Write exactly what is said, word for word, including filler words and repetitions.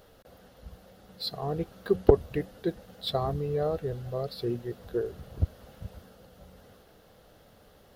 சாணிக்குப் பொட்டிட்டுச் சாமியார் என்பார் செய்கைக்கு